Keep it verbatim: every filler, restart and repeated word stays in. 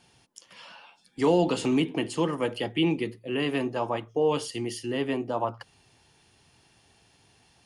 Joogas on mitmeid survet ja pingeid leevendavaid poose, mis leevendavad